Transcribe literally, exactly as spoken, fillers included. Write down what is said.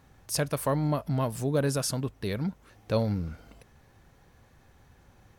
de certa forma, uma, uma vulgarização do termo. Então,